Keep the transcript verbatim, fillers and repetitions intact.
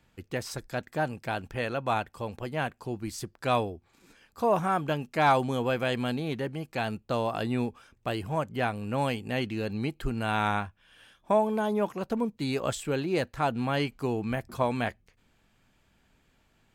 จะสกัดกั้นการแพร่ระบาดของพยาธิโควิด สิบเก้า ข้อห้ามดังกล่าวเมื่อไวๆมานี้ได้มีการต่ออายุไปฮอดอย่างน้อยในเดือนมิถุนารองนายกรัฐมนตรีออสเตรเลียท่านไมเคิลแมคคอร์แมก